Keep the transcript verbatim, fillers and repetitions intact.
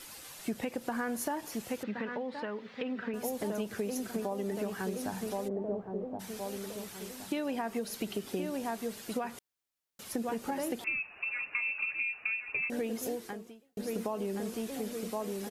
If you pick up the handset, you, pick up you the can handset, also increase also and decrease increase the volume of your handset. Volume of your handset. Volume of your handset. Here we have your speaker key. Here we have your speaker. To activate, simply press the key. Increase and decrease the volume and decrease the volume.